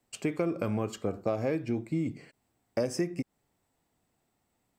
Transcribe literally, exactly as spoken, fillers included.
obstacle emerge करता है जो कि ऐसे